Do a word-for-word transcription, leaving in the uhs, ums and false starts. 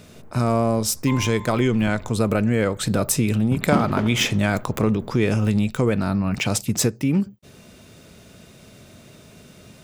s tým, že kalium nejako zabraňuje oxidácii hliníka a navyše nejako produkuje hliníkové nanočastice tým.